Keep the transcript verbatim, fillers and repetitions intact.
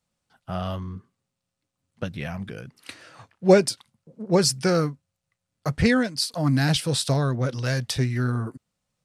Um, but yeah, I'm good. What was the appearance on Nashville Star what led to your